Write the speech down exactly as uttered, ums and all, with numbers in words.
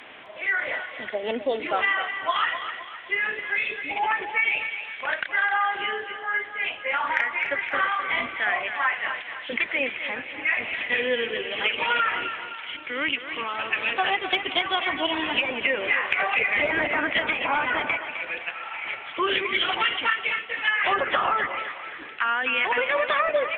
Okay, I'm gonna pull this off. One, two, three, four things. Let's not all use the word thing. They all have to put it inside. Look at the tent. Screw you, frog. I have to take the tent off and put them in the Yeah, you do. Oh, the dark. Oh, yeah. Oh, we know what the heart is.